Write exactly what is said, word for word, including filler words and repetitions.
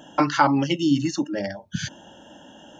ทำให้ดีที่สุดแล้ว